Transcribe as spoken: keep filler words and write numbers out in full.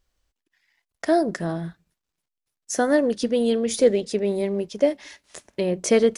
Kanka, sanırım iki bin yirmi üçte ya da iki bin yirmi ikide e, T R T